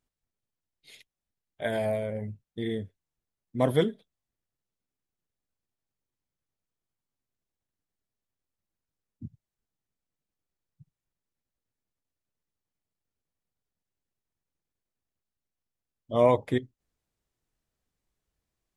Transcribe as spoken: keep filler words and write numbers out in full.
آه ايه، مارفل. اه اوكي.